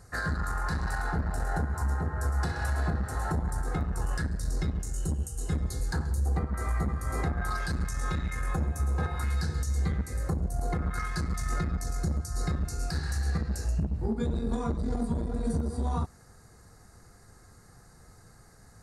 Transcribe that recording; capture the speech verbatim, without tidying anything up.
Vous bénévoles qui ont été ce soir.